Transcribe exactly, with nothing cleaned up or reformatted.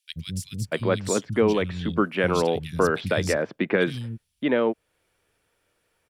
Like let's let's go like super general first, I guess, because you know